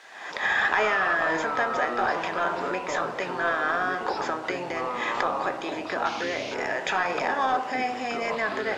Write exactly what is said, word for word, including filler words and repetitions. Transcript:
Aiyah, sometimes I thought I cannot make something lah, cook something, then thought quite difficult. After that, uh, try, oh, okay, okay, then after that,